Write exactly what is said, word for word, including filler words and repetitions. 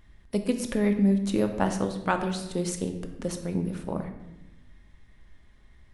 The good spirit moved two of Basil's brothers to escape the spring before.